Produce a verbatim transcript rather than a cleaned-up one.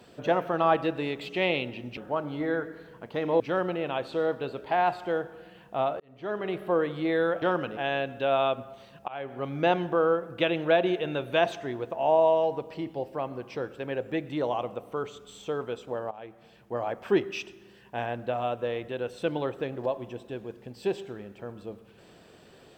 Jennifer and I did the exchange. In one year, I came over to Germany and I served as a pastor uh, in Germany for a year. Germany, and uh, I remember getting ready in the vestry with all the people from the church. They made a big deal out of the first service where I where I preached, and uh, they did a similar thing to what we just did with consistory in terms of